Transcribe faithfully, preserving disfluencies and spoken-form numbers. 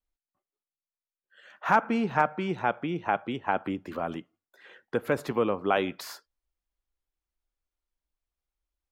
Happy, happy, happy, happy, happy Diwali, the festival of lights.